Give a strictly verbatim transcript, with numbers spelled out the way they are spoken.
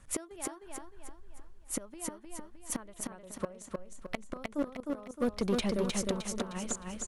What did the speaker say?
Sylvia, Sylvia, Sylvia, Sylvia, sounded her mother's voice, voice, and both the little girls looked at each other with eyes.